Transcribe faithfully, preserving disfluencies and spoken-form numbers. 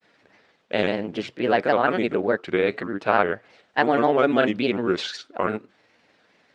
and just be like, oh, I don't need to work today, I can retire. I want all my money being risked on